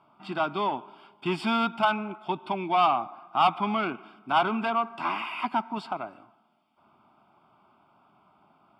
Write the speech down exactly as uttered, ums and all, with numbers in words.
할지라도 비슷한 고통과 아픔을 나름대로 다 갖고 살아요.